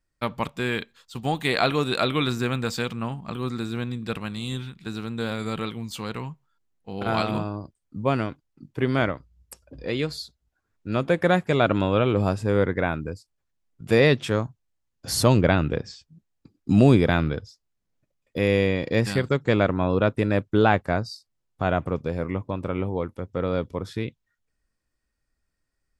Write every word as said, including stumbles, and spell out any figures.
Aparte, supongo que algo, de- algo les deben de hacer, ¿no? Algo les deben intervenir, les deben de dar algún suero o algo. Ah, bueno, primero, ellos, no te creas que la armadura los hace ver grandes. De hecho, son grandes, muy grandes. Eh, es Ya. cierto que la armadura tiene placas para protegerlos contra los golpes, pero de por sí